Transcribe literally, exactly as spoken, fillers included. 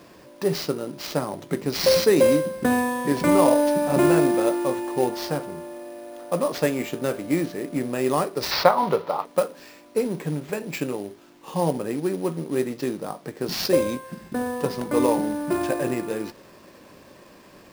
dissonant sound because C is not a member of chord seven. I'm not saying you should never use it. You may like the sound of that, but in conventional harmony we wouldn't really do that because C doesn't belong to any of those